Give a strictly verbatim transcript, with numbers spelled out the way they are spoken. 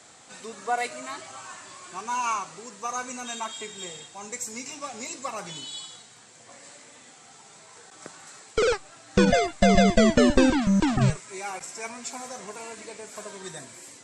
দুধ বাড়াই কিনা? না না, দুধ বাড়াবি না নাক টিপলে, কনডেক্স মিল্ক মিল্ক বাড়াবি না। চেয়ারম্যান সনদ আর ভোটার আইডি কার্ডের ফটোকপি দেন।